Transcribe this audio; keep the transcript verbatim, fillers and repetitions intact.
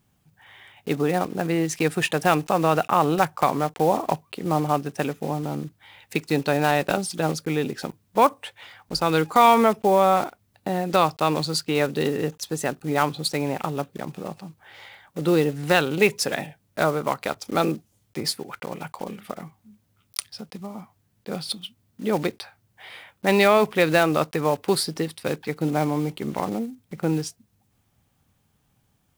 i början. När vi skrev första tentan, då hade alla kamera på och man hade telefonen, fick du inte ha i närheten, så den skulle liksom bort. Och så hade du kamera på eh, datan och så skrev du i ett speciellt program som stänger ner alla program på datan. Och då är det väldigt sådär övervakat, men det är svårt att hålla koll för dem. Så att det var, det var så jobbigt. Men jag upplevde ändå att det var positivt för att jag kunde vara hemma mycket med barnen. Jag kunde